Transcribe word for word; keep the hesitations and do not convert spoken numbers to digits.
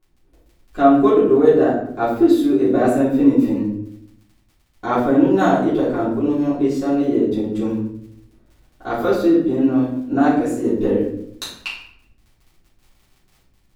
Kanko dodo weda afesu ebaasa mfinimfin. Afanu na etwa kanko no ho ehia no ye tuntum. Afasu ebien no na akese ye pere.